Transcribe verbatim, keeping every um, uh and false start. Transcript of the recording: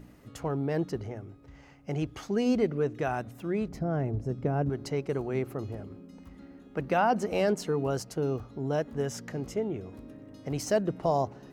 tormented him. And he pleaded with God three times that God would take it away from him. But God's answer was to let this continue. And he said to Paul,